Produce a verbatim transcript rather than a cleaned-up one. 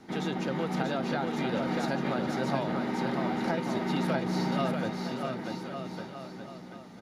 就是全部材料下去了，盛完之后，开始计算十二分、十二分、十二分。